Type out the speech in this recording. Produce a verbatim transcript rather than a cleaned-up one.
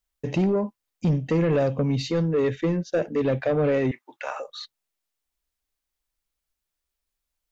Legislativo integra la Comisión de Defensa de la Cámara de Diputados.